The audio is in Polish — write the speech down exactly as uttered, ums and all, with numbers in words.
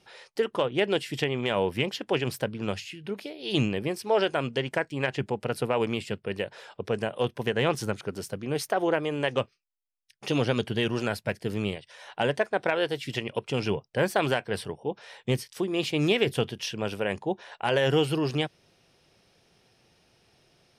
Tylko jedno ćwiczenie miało większy poziom stabilności, drugie inny, więc może tam delikatnie inaczej popracowały mięśnie odpowiada, odpowiada, odpowiadające na przykład za stabilność stawu ramiennego, czy możemy tutaj różne aspekty wymieniać. Ale tak naprawdę to ćwiczenie obciążyło ten sam zakres ruchu, więc twój mięsień nie wie, co ty trzymasz w ręku, ale rozróżnia